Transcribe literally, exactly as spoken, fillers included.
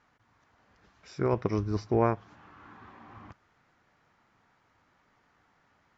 все от Рождества.